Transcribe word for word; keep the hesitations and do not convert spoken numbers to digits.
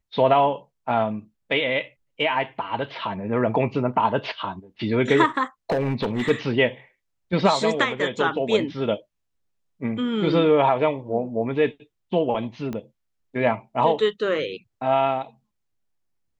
说到嗯被 A I 打得惨的，就人工智能打得惨的其中一个工种一个职业，就是好像我们这些做做文字的，嗯，嗯就是好像我我们这做文字的就这样，然后对对对，呃，